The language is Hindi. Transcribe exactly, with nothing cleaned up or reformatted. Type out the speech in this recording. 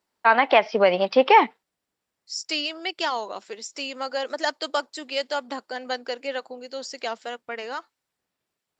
खाना कैसी बनी है, ठीक है। स्टीम में क्या होगा फिर? स्टीम अगर मतलब अब तो पक चुकी है तो अब ढक्कन बंद करके रखूंगी तो उससे क्या फर्क पड़ेगा?